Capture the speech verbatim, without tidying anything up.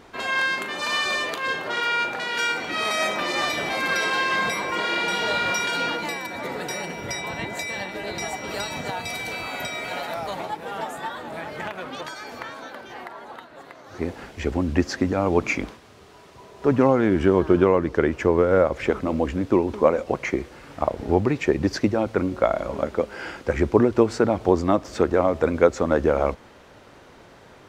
Je, že on vždycky dělal oči. To dělali, že jo, to dělali Krejčové a všechno možný tu loutku, ale oči a v obličej vždycky dělal Trnka, jo, jako. Takže podle toho se dá poznat, co dělal Trnka, co nedělal.